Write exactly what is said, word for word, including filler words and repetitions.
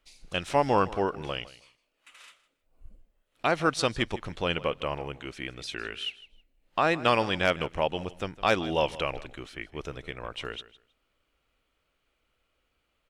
And far more importantly, I've heard some people complain about Donald and Goofy in the series. I not only have no problem with them, I love Donald and Goofy within the Kingdom Hearts series.